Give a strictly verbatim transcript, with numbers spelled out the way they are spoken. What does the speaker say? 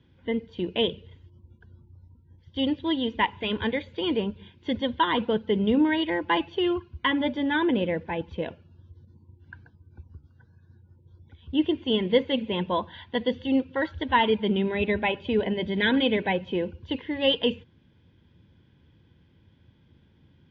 than two eighths. Students will use that same understanding to divide both the numerator by two and the denominator by two. You can see in this example that the student first divided the numerator by two and the denominator by two to create a